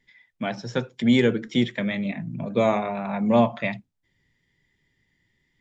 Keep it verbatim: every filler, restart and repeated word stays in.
مؤسسات كبيرة بكتير كمان، يعني موضوع عملاق يعني.